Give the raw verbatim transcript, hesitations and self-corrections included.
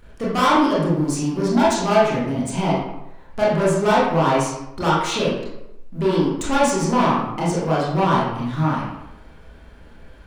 The body of the Wuxi was much larger than its head, but was likewise block-shaped, being twice as long as it was wide and high.